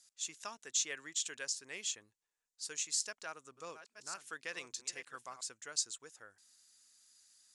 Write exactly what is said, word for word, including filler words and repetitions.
She thought that she had reached her destination, so she stepped out of the boat, not forgetting to take her box of dresses with her.